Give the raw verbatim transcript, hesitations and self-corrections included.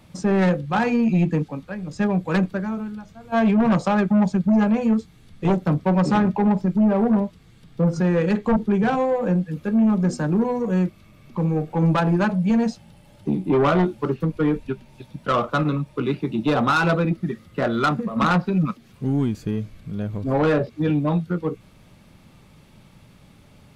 Entonces vas y te encontrás, no sé, con cuarenta cabros en la sala y uno no sabe cómo se cuidan ellos, ellos tampoco saben cómo se cuida uno. Entonces es complicado en, en términos de salud, eh, como convalidar bien eso. Sí, igual, por ejemplo, yo, yo, yo estoy trabajando en un colegio que queda más a la periferia, queda al Lampa, más hacia el norte. Uy, sí, lejos. No voy a decir el nombre porque